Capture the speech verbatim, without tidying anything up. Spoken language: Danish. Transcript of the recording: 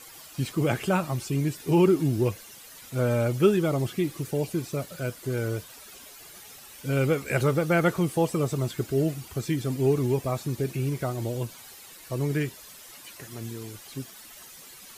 De skulle være klar om senest otte uger. Øh, ved I, hvad der måske kunne forestille sig, at... Øh, øh, hvad, altså, hvad, hvad, hvad kunne vi forestille os, at man skal bruge præcis om otte uger, bare sådan den ene gang om året? Har du nogen idé? Det kan man jo tit